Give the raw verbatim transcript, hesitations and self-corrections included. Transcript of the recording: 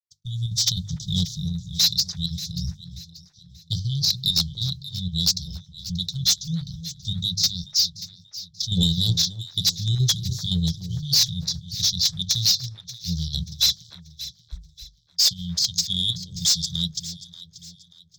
Proverbs chapter twenty-four, verses three to four. A horse is built on wisdom and becomes strong through good sense. Through knowledge, its grooves will fill with all sorts of precious riches and valuables. Psalm sixty-eight, verses nineteen.